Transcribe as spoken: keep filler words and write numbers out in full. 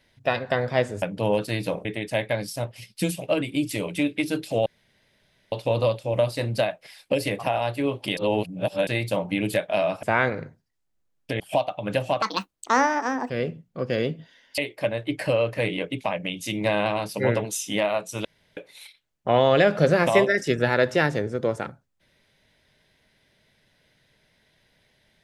刚刚开始很多这种，对对，才刚上，就从二零一九就一直拖拖到拖到现在，而且他就给了呃这一种，比如讲呃，上对，画大我们叫画大饼啊，啊啊，OK OK，哎，可能一颗可以有一百美金啊，什么东嗯，西啊之类，哦，那可是它然后现在其实它的价钱是多少？